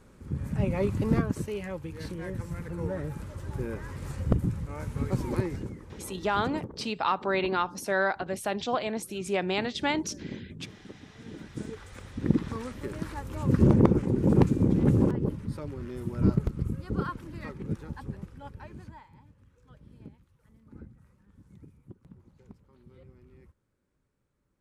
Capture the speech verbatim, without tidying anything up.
There you go, you can now see how big yeah, she is from there. Yeah. That's amazing. Tracy Young, Chief Operating Officer of Essential Anesthesia Management. Somewhere near where that. Yeah, but I can do it. Like over there, like here, and then right there.